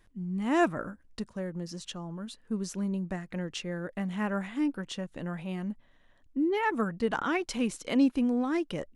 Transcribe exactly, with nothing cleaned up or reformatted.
"Never," declared Missus Chalmers, who was leaning back in her chair and had her handkerchief in her hand. "Never did I taste anything like it.